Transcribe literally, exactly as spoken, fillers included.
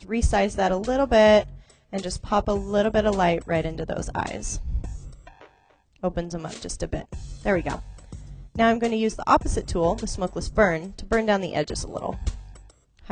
resize that a little bit and just pop a little bit of light right into those eyes. Opens them up just a bit. There we go. Now I'm going to use the opposite tool, the Smokeless Burn, to burn down the edges a little.